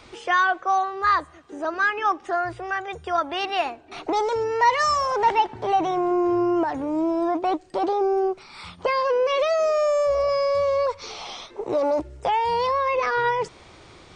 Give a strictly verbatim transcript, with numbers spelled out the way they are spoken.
Şarkı olmaz. Zaman yok. Tanışma bitiyor. Verin. Benim marul bebeklerim, marul bebeklerim, yanlarım yemek yiyorlar.